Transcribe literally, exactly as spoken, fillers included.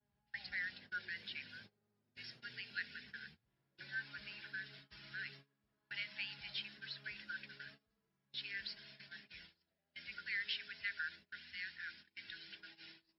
She absolutely refused, and declared she would never from that out indulge with wolves.